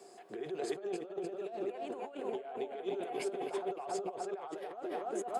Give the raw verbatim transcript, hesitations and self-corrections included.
جريده الاسباني اللي بلد الاهلي يعني جريده الاسباني لحد العاصمه طلع على ايران